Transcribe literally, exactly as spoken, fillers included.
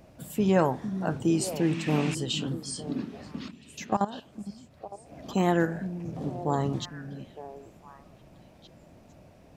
feel of these three transitions: trot, canter, and flying journey.